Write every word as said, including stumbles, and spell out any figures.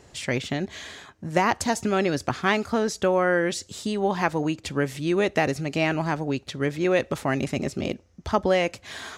administration. That testimony was behind closed doors. He will have a week to review it. That is, McGahn will have a week to review it before anything is made public.